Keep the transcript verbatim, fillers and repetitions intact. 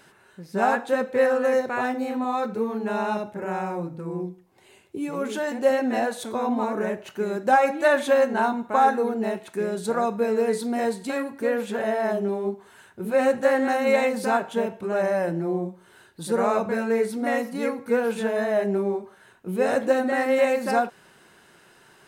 Зачепили пані моду на правду. Już idziemy z komoreczki, dajte, że nam paluneczki, zrobiliśmy z dziewki żenu, wydemy jej zaczeplenu. Zrobiliśmy z dziewki żenu, wydemy jej zaczeplenu.